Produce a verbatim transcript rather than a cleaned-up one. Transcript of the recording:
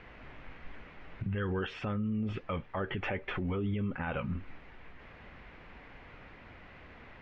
There were sons of architect William Adam.